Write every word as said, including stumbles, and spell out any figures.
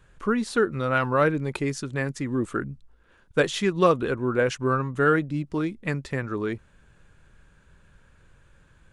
pretty certain that I'm right in the case of Nancy Rufford, that she had loved Edward Ashburnham very deeply and tenderly.